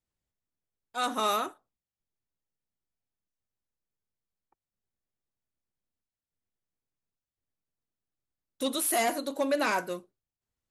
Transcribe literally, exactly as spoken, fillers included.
Aham. Tudo certo, tudo combinado.